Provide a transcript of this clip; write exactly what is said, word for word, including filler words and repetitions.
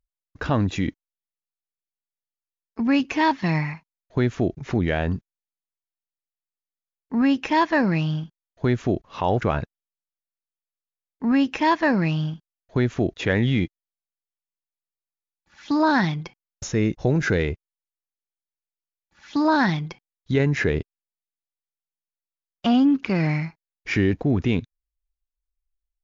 抗拒 recover 恢复复原 recovery 恢复好转 recovery 恢复痊愈 flood C 洪水 flood 淹水 anchor 使固定